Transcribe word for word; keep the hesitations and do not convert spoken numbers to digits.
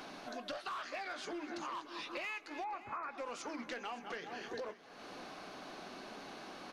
गुस्ताखे रसूल था, एक वो था जो रसूल के नाम पे